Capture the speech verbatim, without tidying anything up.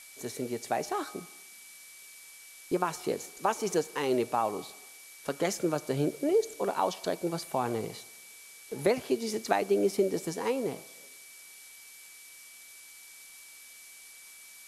Das sind hier zwei Sachen. Ja, was jetzt? Was ist das eine, Paulus? Vergessen, was da hinten ist oder ausstrecken, was vorne ist? Welche dieser zwei Dinge sind es das eine?